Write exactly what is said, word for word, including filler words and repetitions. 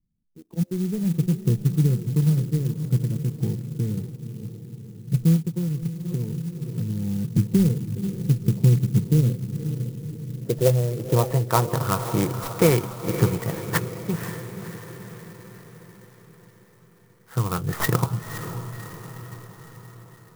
コンビニでなんかちょっと食料を整えていく方が結構多くて、そういうところにちょっと、あのー、いて、ちょっと声かけて、こちら辺行きませんかみたいな話して行くみたいな。そうなんですよ。